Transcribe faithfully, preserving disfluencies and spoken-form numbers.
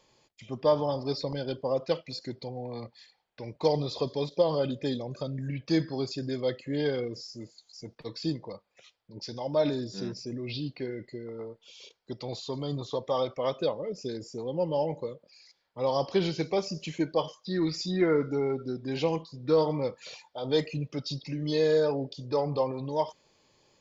Tu peux pas avoir un vrai sommeil réparateur puisque ton, euh, ton corps ne se repose pas en réalité. Il est en train de lutter pour essayer d'évacuer euh, ce- cette toxine, quoi. Donc c'est normal et c'est Hmm. c'est logique euh, que, que ton sommeil ne soit pas réparateur. Ouais, c'est c'est vraiment marrant, quoi. Alors après, je sais pas si tu fais partie aussi euh, de, de- des gens qui dorment avec une petite lumière ou qui dorment dans le noir.